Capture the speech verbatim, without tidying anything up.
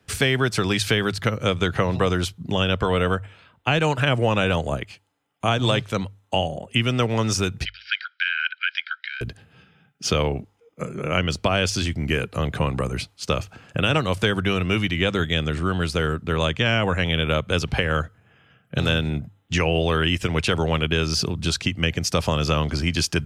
favorites or least favorites of their Coen Brothers lineup or whatever. I don't have one I don't like. I like them all, even the ones that people think are bad, I think are good. So uh, I'm as biased as you can get on Coen Brothers stuff. And I don't know if they're ever doing a movie together again. There's rumors they're they're like, yeah, we're hanging it up as a pair, and then Joel or Ethan, whichever one it is, will just keep making stuff on his own because he just did